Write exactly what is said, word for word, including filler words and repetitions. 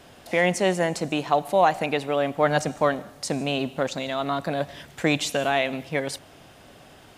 experiences and to be helpful, I think is really important. That's important to me personally. You know, I'm not going to preach that I am here to